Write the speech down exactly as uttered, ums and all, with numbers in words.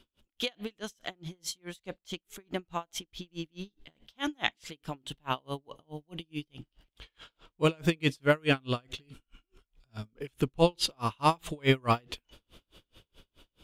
Geert Wilders and his Eurosceptic Freedom Party, P V V, uh, can they actually come to power, or, or what do you think? Well, I think it's very unlikely. Um, if the polls are halfway right,